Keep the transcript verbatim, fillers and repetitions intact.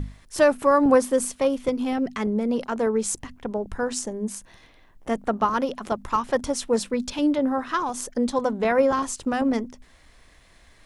So firm was this faith in him and many other respectable persons, that the body of the prophetess was retained in her house until the very last moment.